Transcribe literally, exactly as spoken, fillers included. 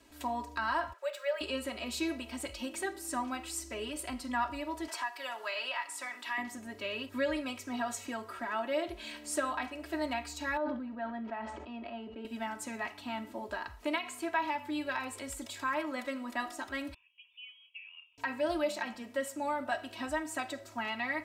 fold up, which really is an issue because it takes up so much space, and to not be able to tuck it away at certain times of the day really makes my house feel crowded. So I think for the next child, we will invest in a baby bouncer that can fold up. The next tip I have for you guys is to try living without something. I really wish I did this more, but because I'm such a planner,